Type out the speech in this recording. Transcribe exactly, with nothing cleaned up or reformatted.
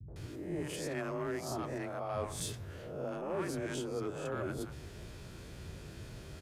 Interesting, I'm learning something about uh, noise emissions of the turbines.